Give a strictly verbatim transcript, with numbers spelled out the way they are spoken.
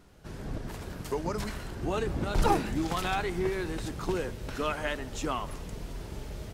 But what do we... What if nothing? You want out of here? There's a cliff. Go ahead and jump.